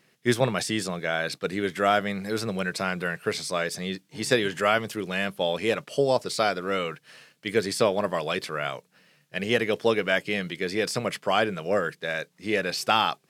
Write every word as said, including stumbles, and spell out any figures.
he was one of my seasonal guys, but he was driving. It was in the wintertime during Christmas lights, and he he said he was driving through landfall. He had to pull off the side of the road because he saw one of our lights were out, and he had to go plug it back in because he had so much pride in the work that he had to stop